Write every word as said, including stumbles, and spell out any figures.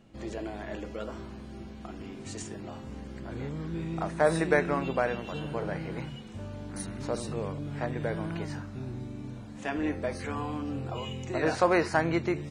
दुईजना Elder brother अनि sister in ल फ्यामिली ब्याकग्राउन्डको बारेमा भन्नु पर्दाखेरि सरको फ्यामिली ब्याकग्राउन्ड के छ फ्यामिली ब्याकग्राउन्ड अब सबै सांगीतिक